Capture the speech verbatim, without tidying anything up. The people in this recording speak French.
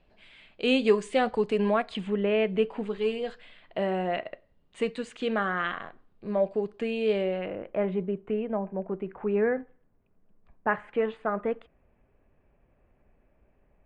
Et il y a aussi un côté de moi qui voulait découvrir euh, tu sais, tout ce qui est ma, mon côté euh, L G B T, donc mon côté queer, parce que je sentais que